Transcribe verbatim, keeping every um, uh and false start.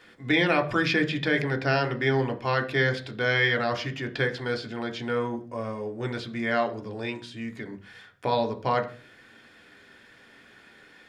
Ben, I appreciate you taking the time to be on the podcast today, and I'll shoot you a text message and let you know uh, when this will be out with a link so you can follow the podcast.